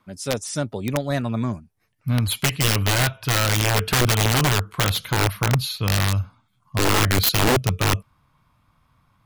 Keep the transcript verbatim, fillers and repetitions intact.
It's that simple. You don't land on the moon. And speaking of that, uh, you attended another press conference uh, on August seventh about